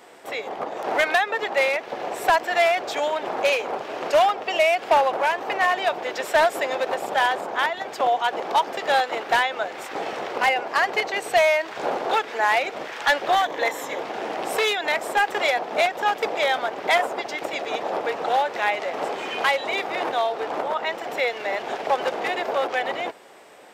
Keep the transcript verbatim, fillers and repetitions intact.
Remember the date, Saturday, June eighth. Don't be late for our grand finale of Digicel Singing with the Stars Island Tour at the Octagon in Diamonds. I am Auntie G saying good night and God bless you. See you next Saturday at eight thirty p m on S V G T V with God Guidance. I leave you now with more entertainment from the beautiful Grenadine